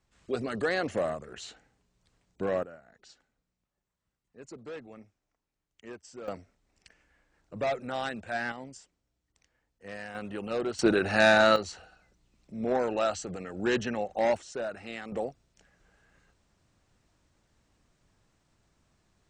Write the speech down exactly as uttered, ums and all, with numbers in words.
with my grandfather's broad axe. It's a big one. It's uh, about nine pounds, and you'll notice that it has more or less of an original offset handle.